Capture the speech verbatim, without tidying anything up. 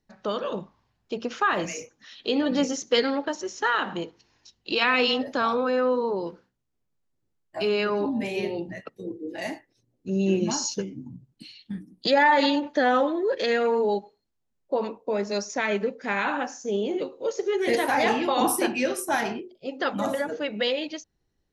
Torou. O que que faz? E no desespero nunca se sabe. E aí, então, eu... Tá tudo com medo, Eu... né? Tudo, né? Eu Isso. imagino. E aí, então, eu... como- Pois eu saí do carro, assim, eu simplesmente Você abri a saiu, porta. conseguiu sair? Então, primeiro eu Nossa, fui bem